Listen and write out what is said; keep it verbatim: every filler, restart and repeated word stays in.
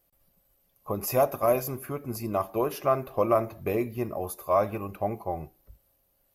Konzertreisen führten sie nach Deutschland, Holland, Belgien, Australien und Hongkong.